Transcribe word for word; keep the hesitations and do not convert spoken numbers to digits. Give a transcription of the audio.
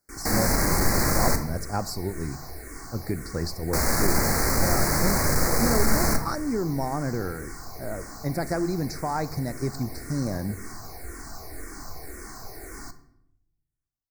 problem. That's absolutely a good place to look too. Uh, and, you know, look on your monitor. Uh, in fact, I would even try Connect if you can.